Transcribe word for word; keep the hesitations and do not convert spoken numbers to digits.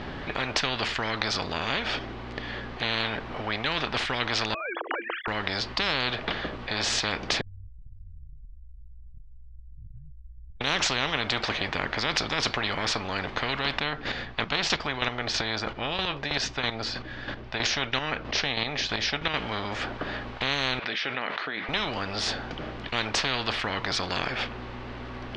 until the frog is alive. And we know that the frog is alive, the frog is dead, is set to... And actually, I'm going to duplicate that, because that's a, that's a pretty awesome line of code right there. And basically what I'm going to say is that all of these things, they should not change, they should not move, and they should not create new ones until the frog is alive.